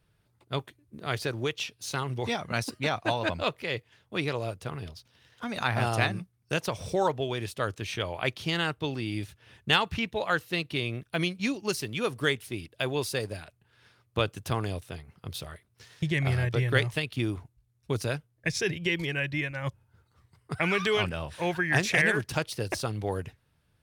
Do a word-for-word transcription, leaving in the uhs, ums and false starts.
Okay, I said which soundboard? Yeah, I said, yeah, all of them. Okay, well, you got a lot of toenails. I mean, I have um, ten. That's a horrible way to start the show. I cannot believe now people are thinking. I mean, you listen. You have great feet. I will say that, but the toenail thing. I'm sorry. He gave me an uh, idea. But great, now. Thank you. What's that? I said he gave me an idea. Now I'm gonna do it oh, no. over your I, chair. I never touched that sunboard.